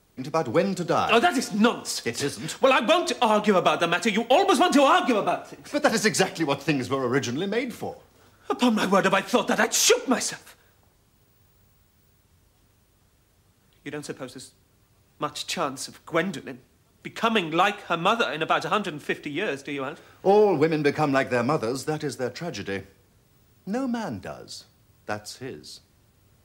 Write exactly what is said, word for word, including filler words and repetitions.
About when to die. Oh, that is nonsense. It isn't. Well, I won't argue about the matter. You always want to argue about things. But that is exactly what things were originally made for. Upon my word, if I thought that, I'd shoot myself. You don't suppose there's much chance of Gwendolen becoming like her mother in about one hundred fifty years, do you, Aunt? All women become like their mothers. That is their tragedy. No man does. That's his.